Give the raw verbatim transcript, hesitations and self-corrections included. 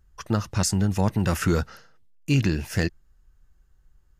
nach passenden Worten dafür. Edel fällt